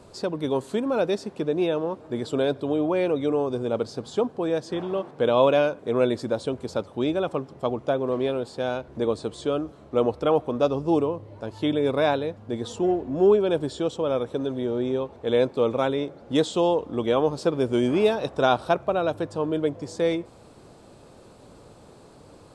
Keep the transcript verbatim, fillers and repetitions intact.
Porque confirma la tesis que teníamos de que es un evento muy bueno, que uno desde la percepción podía decirlo, pero ahora en una licitación que se adjudica a la Facultad de Economía de la Universidad de Concepción, lo demostramos con datos duros, tangibles y reales, de que es muy beneficioso para la región del Biobío el evento del rally, y eso lo que vamos a hacer desde hoy día es trabajar para la fecha dos mil veintiséis.